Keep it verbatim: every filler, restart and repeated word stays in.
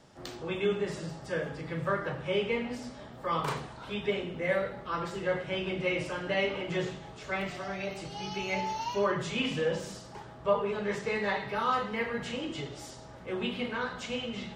We knew this is to, to convert the pagans from keeping their, obviously their pagan day Sunday and just transferring it to keeping it for Jesus. But we understand that God never changes. And we cannot change